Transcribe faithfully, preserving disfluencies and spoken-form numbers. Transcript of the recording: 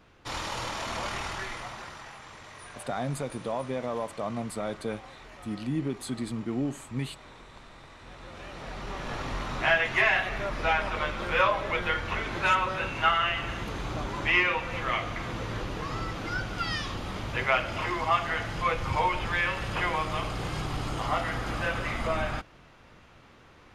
auf der einen Seite da wäre, aber auf der anderen Seite die Liebe zu diesem Beruf nicht. And again, Sassamanville with their two thousand nine field truck. They've got two hundred foot hose reels, two of them, one hundred seventy-five.